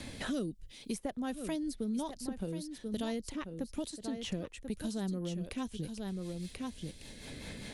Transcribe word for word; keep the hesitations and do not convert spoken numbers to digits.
Hope is that my Hope friends will not suppose will that not I attack the Protestant Church because I am a Roman Catholic. Because I am a Roman Catholic.